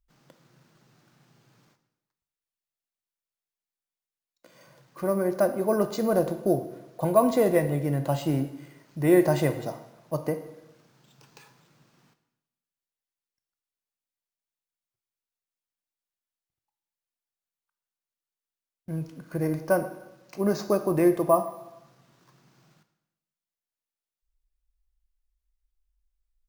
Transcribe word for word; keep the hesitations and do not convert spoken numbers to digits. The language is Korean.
그러면 일단 이걸로 찜을 해두고 관광지에 대한 얘기는 다시 내일 다시 해보자. 어때? 음, 그래. 일단 오늘 수고했고 내일 또 봐.